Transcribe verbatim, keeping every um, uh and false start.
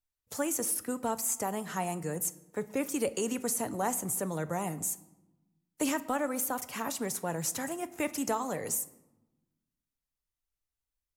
Places scoop up stunning high-end goods for fifty to eighty percent less than similar brands. They have buttery soft cashmere sweaters starting at fifty dollars.